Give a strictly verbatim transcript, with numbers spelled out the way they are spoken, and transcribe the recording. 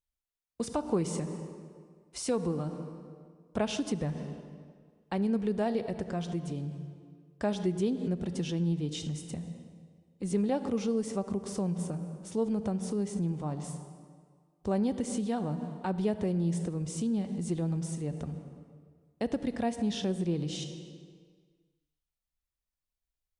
Успокойся. Все было. Прошу тебя. Они наблюдали это каждый день. Каждый день на протяжении вечности. Земля кружилась вокруг Солнца, словно танцуя с ним вальс. Планета сияла, объятая неистовым сине-зеленым светом. Это прекраснейшее зрелище.